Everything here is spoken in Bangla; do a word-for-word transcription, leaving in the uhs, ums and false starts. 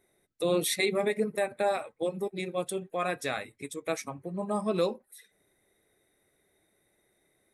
তো সেইভাবে কিন্তু একটা বন্ধু নির্বাচন করা যায়, কিছুটা সম্পূর্ণ না হলেও।